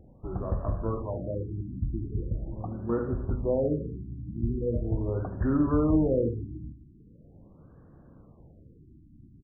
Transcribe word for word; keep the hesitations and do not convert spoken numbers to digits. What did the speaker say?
I've broke my leg. With us today, we have a guru of